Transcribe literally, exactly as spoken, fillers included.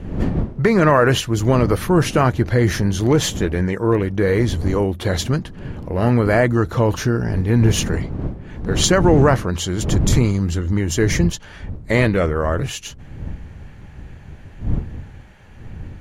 Being an artist was one of the first occupations listed in the early days of the Old Testament, along with agriculture and industry. There are several references to teams of musicians and other artists.